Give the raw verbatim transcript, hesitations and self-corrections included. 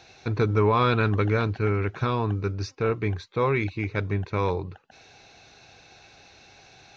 entered the wine and began to recount the disturbing story he had been told.